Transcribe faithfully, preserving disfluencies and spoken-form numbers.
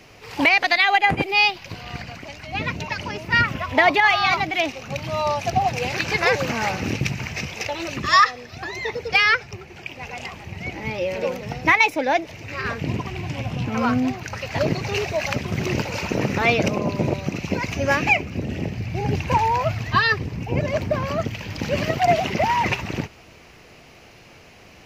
Be, patanawa daw din eh. Yan, nakita ko isa. Daw, Joy, yan na dre. Sa bawang yan? Ah! Da! Ayun. Nanay, sulod? Hmm. Ayun. Diba? Yung isa oh. Ah! Yung isa oh. Yung isa oh.